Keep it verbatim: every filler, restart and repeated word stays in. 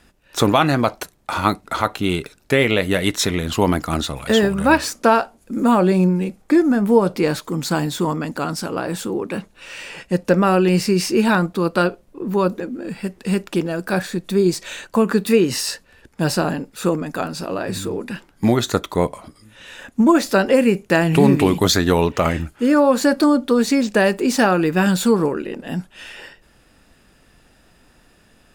Sun vanhemmat ha- haki teille ja itselleen Suomen kansalaisuuden. Vasta mä olin kymmenvuotias, kun sain Suomen kansalaisuuden. Että mä olin siis ihan tuota, vuot- hetkinen, kaksikymmentäviisi, kolmekymmentäviisi mä sain Suomen kansalaisuuden. Muistatko? Muistan erittäin Tuntuiko hyvin. Tuntuiko se joltain? Joo, se tuntui siltä, että isä oli vähän surullinen.